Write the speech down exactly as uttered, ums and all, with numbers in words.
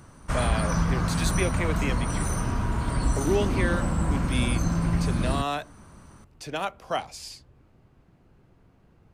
uh, you know, to just be okay with the ambiguity. A rule here would be to not to not press